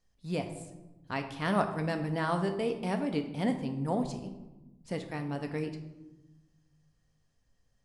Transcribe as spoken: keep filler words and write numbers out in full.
"Yes, I cannot remember now that they ever did anything naughty," said Grandmother Great.